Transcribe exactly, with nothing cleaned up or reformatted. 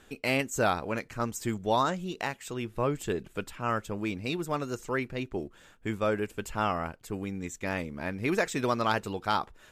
answer when it comes to why he actually voted for Tara to win. He was one of the three people who voted for Tara to win this game, and he was actually the one that I had to look up